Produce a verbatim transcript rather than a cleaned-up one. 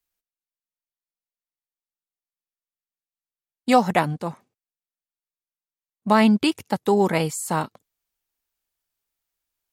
Johdanto. Vain diktatuureissa